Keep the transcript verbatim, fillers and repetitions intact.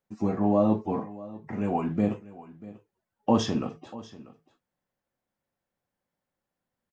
fue robado por Revolver Ocelot.